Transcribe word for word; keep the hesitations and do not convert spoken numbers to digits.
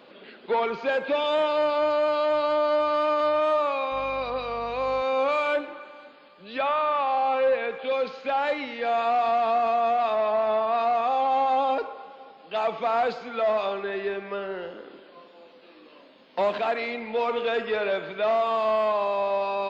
گلستان جای تو صیاد، قفس لانه من، آخرین مرغ گرفتار.